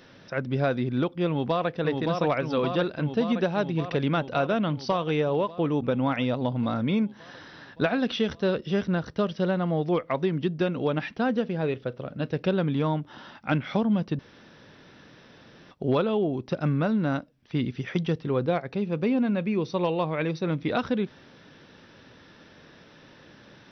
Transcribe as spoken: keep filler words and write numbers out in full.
سعد بهذه اللقية المباركة التي نسأل الله عز وجل أن تجد هذه الكلمات آذانا صاغية وقلوبا واعية، اللهم آمين. لعلك شيخ شيخنا اخترت لنا موضوع عظيم جدا ونحتاجه في هذه الفترة. نتكلم اليوم عن حرمة، ولو تأملنا في في حجة الوداع كيف بين النبي صلى الله عليه وسلم في آخر